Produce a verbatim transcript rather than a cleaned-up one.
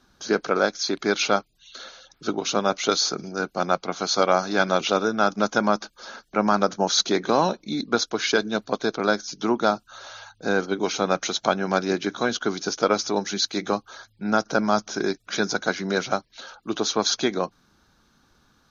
dwie prelekcje. Pierwsza wygłoszona przez pana profesora Jana Żaryna na temat Romana Dmowskiego i bezpośrednio po tej prelekcji druga wygłoszona przez panią Marię Dziekońską, wicestarostę łomżyńskiego, na temat księdza Kazimierza Lutosławskiego.